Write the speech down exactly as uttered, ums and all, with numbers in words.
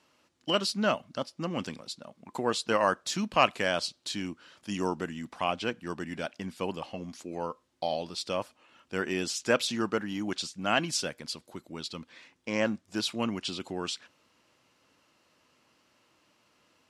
let us know. That's the number one thing, let us know. Of course, there are two podcasts to the Your Better You project, your better you dot info, the home for all the stuff. There is Steps to Your Better You, which is ninety seconds of quick wisdom, and this one, which is, of course,